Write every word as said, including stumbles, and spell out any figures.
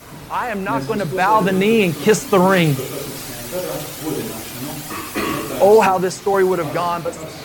I am not going to bow the knee and kiss the ring. Oh, how this story would have gone, but